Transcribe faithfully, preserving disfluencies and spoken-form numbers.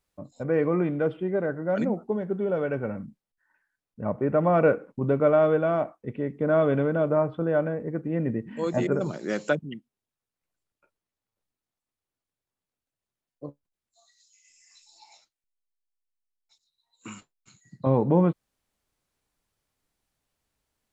හැබැයි ඒගොල්ලෝ ඉන්ඩස්ට්‍රි එක රැක ගන්න ඔක්කොම එකතු වෙලා වැඩ කරන්නේ. දැන් අපේ තමයි අර හුදකලා වෙලා එක එක්කෙනා වෙන වෙන අදහස් වල යන එක තියෙන්නේ ඉතින්. ඔය ඒක තමයි. නැත්තම් ඔව් බොහොම